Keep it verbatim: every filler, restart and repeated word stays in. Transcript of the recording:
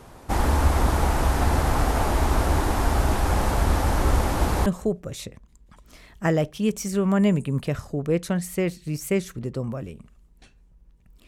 خوب باشه. الکی یه چیز رو ما نمیگیم که خوبه، چون سر ریسرچ بوده دنبال این.